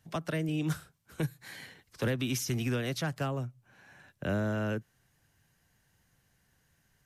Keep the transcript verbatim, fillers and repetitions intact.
opatrením, ktoré by iste nikto nečakal.